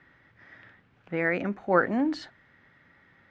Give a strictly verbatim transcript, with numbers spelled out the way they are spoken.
Very important.